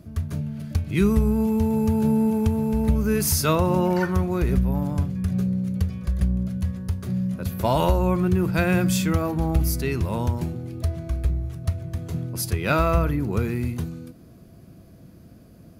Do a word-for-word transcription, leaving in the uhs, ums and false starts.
You, this summer way upon that farm in New Hampshire, I won't stay long. I'll stay out of your way.